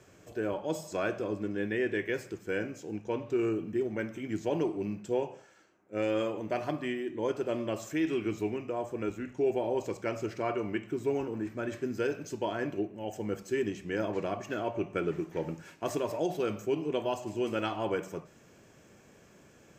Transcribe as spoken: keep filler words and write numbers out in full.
auf der Ostseite, also in der Nähe der Gästefans, und konnte, in dem Moment ging die Sonne unter. Und dann haben die Leute dann das Fädel gesungen, da von der Südkurve aus, das ganze Stadion mitgesungen. Und ich meine, ich bin selten zu beeindrucken, auch vom F C nicht mehr, aber da habe ich eine Erpelpelle bekommen. Hast du das auch so empfunden oder warst du so in deiner Arbeit ver...